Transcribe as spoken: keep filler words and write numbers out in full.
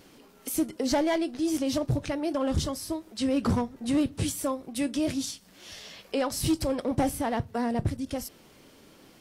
J'allais à l'église, les gens proclamaient dans leurs chansons « Dieu est grand, Dieu est puissant, Dieu guérit ». Et ensuite, on, on passait à la, à la prédication.